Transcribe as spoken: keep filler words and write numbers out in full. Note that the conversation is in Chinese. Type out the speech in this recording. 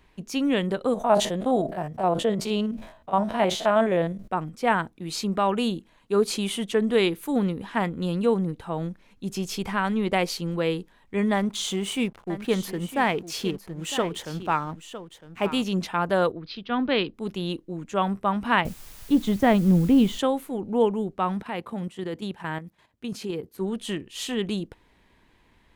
以惊人的恶化程度感到震惊。帮派杀人、绑架与性暴力，尤其是针对妇女和年幼女童以及其他虐待行为，仍然持续普遍存在且不受惩罚。海地警察的武器装备不敌武装帮派，一直在努力收复落入帮派控制的地盘，并且阻止势力